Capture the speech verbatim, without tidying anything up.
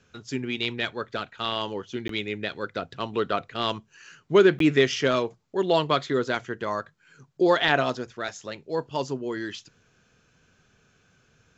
soon to be named network dot com or soon to be named network dot tumblr dot com, whether it be this show or Longbox Heroes After Dark or At Odds with Wrestling or Puzzle Warriors